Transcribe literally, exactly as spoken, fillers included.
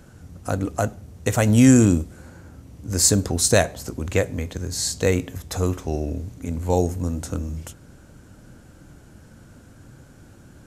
I'd, I'd, if I knew the simple steps that would get me to this state of total involvement and